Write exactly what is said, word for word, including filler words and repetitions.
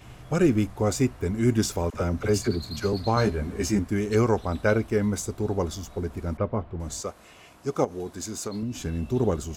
Pari viikkoa sitten Yhdysvaltain presidentti Joe Biden esiintyi Euroopan tärkeimmässä turvallisuuspolitiikan tapahtumassa, jokavuotisessa Münchenin turvallisuus